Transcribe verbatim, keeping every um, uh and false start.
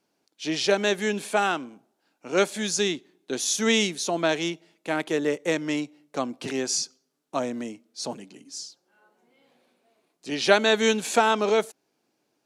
J'ai jamais vu une femme refuser de suivre son mari quand elle est aimée comme Christ a aimé son Église. J'ai jamais vu une femme refuser